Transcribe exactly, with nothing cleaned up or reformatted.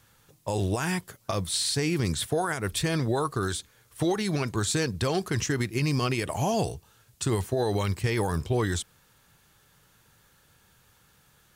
a lack of savings. Four out of ten workers, forty-one percent, don't contribute any money at all to a four oh one k or employer's